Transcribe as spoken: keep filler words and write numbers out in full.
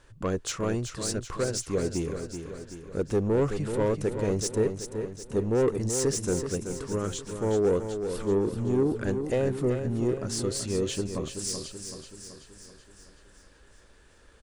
by trying to suppress the idea. But the more he fought against it, the more insistently it rushed forward through new and ever new association paths.